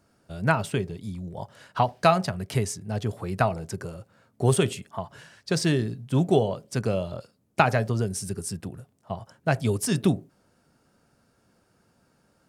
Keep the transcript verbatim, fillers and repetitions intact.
呃纳税的义务哦。好，刚刚讲的 case 那就回到了这个国税局哈、哦，就是如果这个大家都认识这个制度了，好、哦，那有制度